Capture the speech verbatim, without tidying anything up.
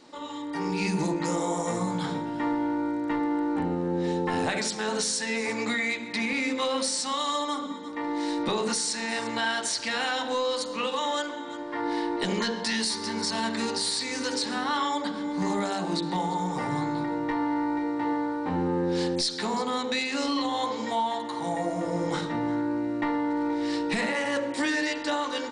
And you were gone. I can smell the same great deep of summer, but the same night sky was glowing. In the distance I could see the town where I was born. It's gonna be a long walk home.